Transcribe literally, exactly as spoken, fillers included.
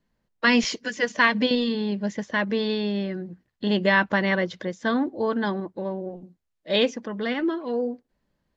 Mas você sabe, você sabe ligar a panela de pressão ou não? Ou é esse o problema? Ou